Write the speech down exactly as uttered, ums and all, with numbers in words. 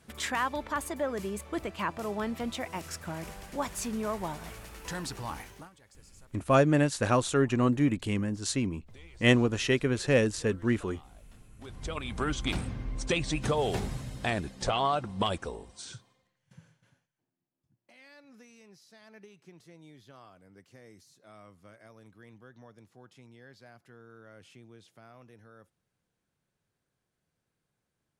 Travel possibilities with the Capital One Venture X card. What's in your wallet? Terms apply. In five minutes, the house surgeon on duty came in to see me, and with a shake of his head, said briefly, with Tony Bruschi, Stacy Cole, and Todd Michaels. And the insanity continues on in the case of uh, Ellen Greenberg, more than fourteen years after uh, she was found in her